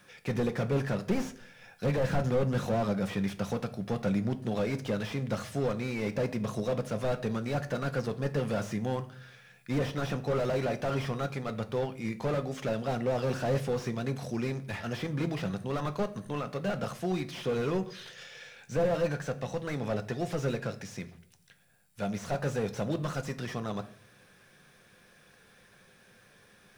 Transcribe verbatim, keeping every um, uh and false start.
כדי לקבל כרטיס. רגע אחד מאוד מכוער אגב, שנפתחות הקופות, אלימות נוראית, כי אנשים דחפו, אני הייתה איתי בחורה בצבא, תימניה קטנה כזאת, מטר והסימון, היא ישנה שם כל הלילה, הייתה ראשונה כמעט בתור, היא כל הגוף שלה אמרה, אני לא אראה לך איפה, סימנים כחולים, אנשים בלי בושה, נתנו לה מכות, נתנו לה, אתה יודע, דחפו, התשתוללו, זה היה רגע קצת פחות נעים, אבל הטירוף הזה לכרטיסים, והמשחק הזה צמוד מחצית ראשונה,